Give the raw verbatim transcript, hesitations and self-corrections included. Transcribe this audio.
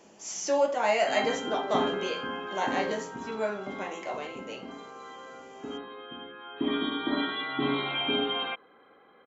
so tired, I just knocked out in bed. Like I just didn't even remove my makeup or anything.